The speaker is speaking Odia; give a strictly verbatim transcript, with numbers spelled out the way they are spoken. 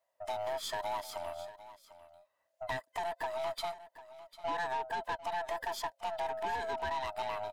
ଦିନ ସରି ଆସିଲାଣି। ଡାକ୍ତର କହିଲେ ଯେ ମୋର ରୋଗ ପ୍ରତିରୋଧକ ଶକ୍ତି ଦୁର୍ବଳ ହେବାରେ ଲାଗିଲାଣି।